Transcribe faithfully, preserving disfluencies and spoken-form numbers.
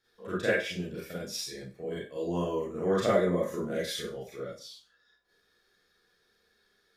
protection and defense standpoint alone, and we're talking about from external threats.